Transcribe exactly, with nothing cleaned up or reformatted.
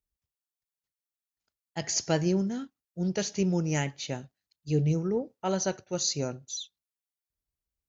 Expediu-ne un testimoniatge i uniu-lo a les actuacions.